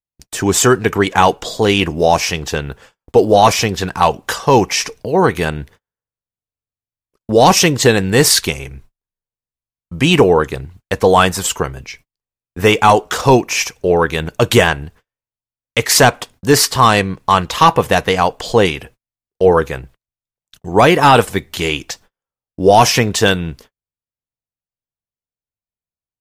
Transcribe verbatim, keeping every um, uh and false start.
to a certain degree, outplayed Washington, but Washington outcoached Oregon. Washington in this game beat Oregon at the lines of scrimmage. They outcoached Oregon again, except this time, on top of that, they outplayed Oregon. Right out of the gate, Washington